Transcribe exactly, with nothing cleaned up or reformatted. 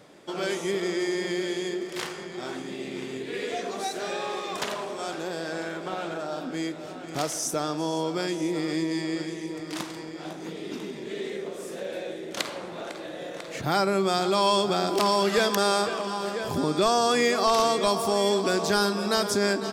هستم و بگی کربلا برای من خدای آقا فوق جنت